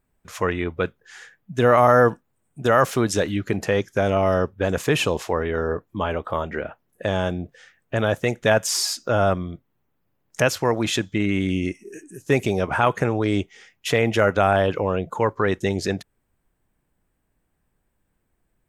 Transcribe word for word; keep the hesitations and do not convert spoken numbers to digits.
for you, but there are there are foods that you can take that are beneficial for your mitochondria, and and I think that's um, that's where we should be thinking of how can we change our diet or incorporate things into